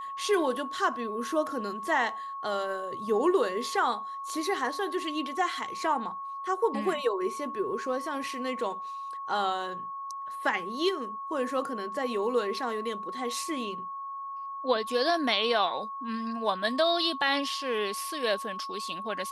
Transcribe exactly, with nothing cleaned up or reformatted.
是，我就怕，比如说，可能在呃游轮上，其实还算就是一直在海上嘛，它会不会嗯。有一些，比如说像是那种呃反应，或者说可能在游轮上有点不太适应。我觉得没有，嗯，我们都一般是四月份出行或者